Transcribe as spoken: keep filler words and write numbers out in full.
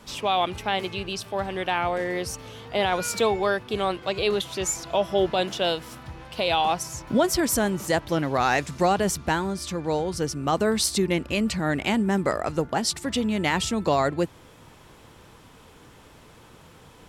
While I'm trying to do these four hundred hours, and I was still working on, like, it was just a whole bunch of chaos. Once her son Zeppelin arrived, Broaddus balanced her roles as mother, student, intern, and member of the West Virginia National Guard with